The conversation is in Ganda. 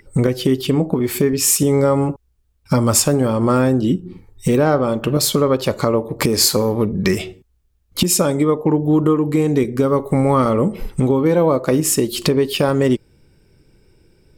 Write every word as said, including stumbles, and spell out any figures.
nga kye kimu ku bifo ebisingamu amasanyu amangi era abantu basula bakyakala okukeesa obudde. Kisangibwa ku luguudo olugenda e Ggaba ku mwalo ng'obeera waakayisa ekitebe kya Amerika